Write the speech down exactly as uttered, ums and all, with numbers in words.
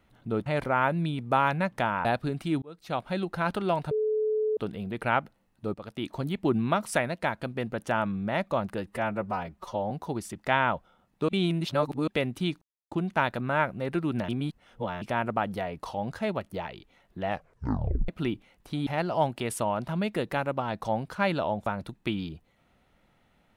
โดยให้ร้านมีบาร์หน้ากากและพื้นที่เวิร์กช็อปให้ลูกค้าทดลองทำตนเองด้วยครับโดยปกติคนญี่ปุ่นมักใส่หน้ากากกันเป็นประจำแม้ก่อนเกิดการระบาดของโควิด สิบเก้า โดยมีนิชิโนะกุเป็นที่คุ้นตากันมากในฤดูหนาวมีการระบาดใหญ่ของไข้หวัดใหญ่และผลิตที่แพ้ละอองเกสรทำให้เกิดการระบาดของไข้ละอองฟางทุกปี